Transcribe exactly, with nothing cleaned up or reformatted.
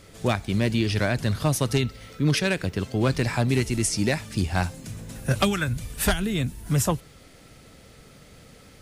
واعتماد إجراءات خاصة بمشاركة القوات الحاملة للسلاح فيها. أولا فعليا ما